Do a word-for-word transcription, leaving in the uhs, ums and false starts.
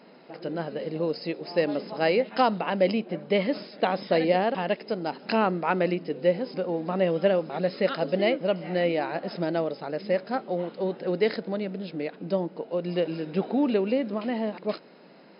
حركة النهضة اللي هو سي أسامة صغير قام بعملية الدهس تاع السيارة. حركة النهضة قام بعملية الدهس ومعناها ضرب على ساقها بني، ضرب بنية اسمها نورس على ساقها وداخل ثمانية بالجميع. دونك دوكو الأولاد معناها وقت